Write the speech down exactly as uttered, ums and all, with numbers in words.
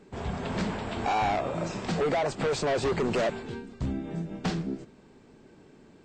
Uh, we got as personal as you can get.